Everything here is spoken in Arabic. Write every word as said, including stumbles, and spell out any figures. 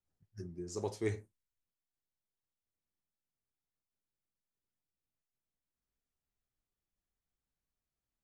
اللي ظبط فيه.